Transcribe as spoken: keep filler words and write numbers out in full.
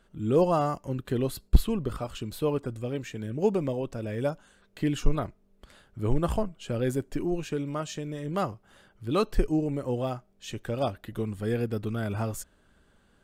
לא ראה אונקלוס פסול בכך שמסור את הדברים שנאמרו במראות הלילה כלשונם. והוא נכון, שהרי זה תיאור של מה שנאמר, ולא תיאור מאורע שקרה, כגון וירד אדוני על הר סיני.